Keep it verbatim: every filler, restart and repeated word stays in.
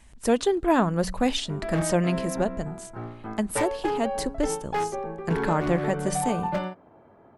Sergeant Brown was questioned concerning his weapons and said he had two pistols, and Carter had the same.